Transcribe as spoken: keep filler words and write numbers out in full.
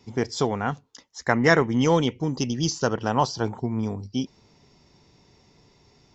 di persona, scambiare opinioni e punti di vista per la nostra community.